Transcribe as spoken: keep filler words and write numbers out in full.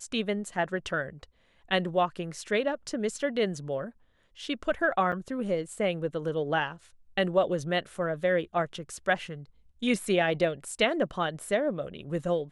Stevens had returned, and walking straight up to Mister Dinsmore, she put her arm through his, saying with a little laugh, and what was meant for a very arch expression, "You see I don't stand upon ceremony with old